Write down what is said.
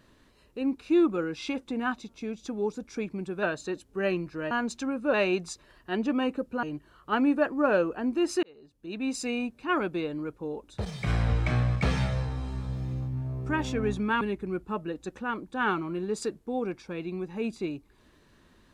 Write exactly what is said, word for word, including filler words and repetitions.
In Cuba, a shift in attitudes towards the treatment of its brain drain, plans to reverse AIDS and Jamaica plan. I'm Yvette Rowe, and this is B B C Caribbean Report. Pressure is mounting in the Dominican Republic to clamp down on illicit border trading with Haiti.